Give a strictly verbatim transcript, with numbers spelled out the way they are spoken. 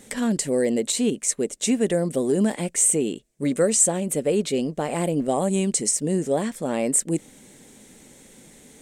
Contour in the cheeks with Juvederm Voluma X C. Reverse signs of aging by adding volume to smooth laugh lines with